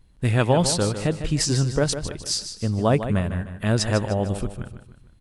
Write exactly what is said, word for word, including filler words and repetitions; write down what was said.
They have also headpieces and breastplates, in like manner as have all the footmen.